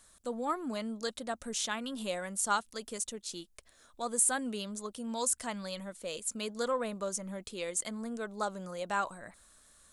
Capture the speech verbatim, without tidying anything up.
The warm wind lifted up her shining hair and softly kissed her cheek, while the sunbeams, looking most kindly in her face, made little rainbows in her tears and lingered lovingly about her.